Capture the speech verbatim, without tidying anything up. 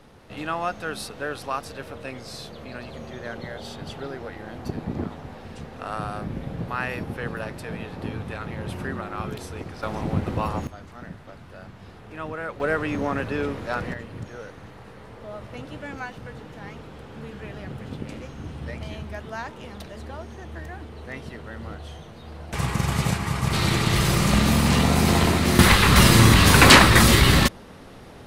You know what? There's there's lots of different things you know you can do down here. It's, it's really what you're into. You know? um, my favorite activity to do down here is free run, obviously, because I want to win the Baja five hundred. But uh, you know, whatever whatever you want to do down here, you can do it. Well, thank you very much for your time. We really appreciate it. Thank you. And good luck. And let's go to the free run. Thank you very much.